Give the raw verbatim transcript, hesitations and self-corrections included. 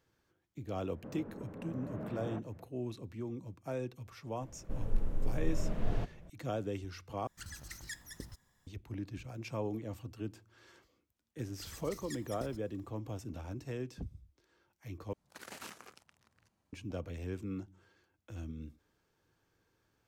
Egal ob dick, ob dünn, ob klein, ob groß, ob jung, ob alt, ob schwarz, ob weiß, egal welche Sprache, welche politische Anschauung er vertritt. Es ist vollkommen egal, wer den Kompass in der Hand hält. Ein Kompass kann Menschen dabei helfen, ähm,